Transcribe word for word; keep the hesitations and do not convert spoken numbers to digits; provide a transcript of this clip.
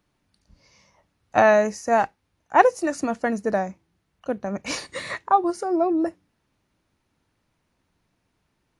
Uh, so I didn't sit next to my friends, did I? God damn it. I was so lonely.